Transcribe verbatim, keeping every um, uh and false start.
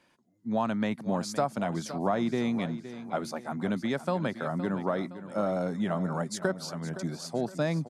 want to make more stuff, and I was writing, and I was like, I'm going to be a filmmaker. I'm going to write, uh, you know, I'm going to write scripts. I'm going to do this whole thing.